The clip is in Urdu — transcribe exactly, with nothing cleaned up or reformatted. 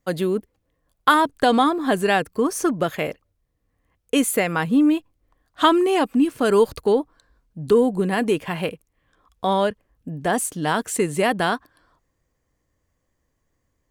موجود آپ تمام حضرات کو صبح بخیر۔ اس سہ ماہی میں ہم نے اپنی فروخت کو دو گنا دیکھا ہے اور دس لاکھ سے زیادہ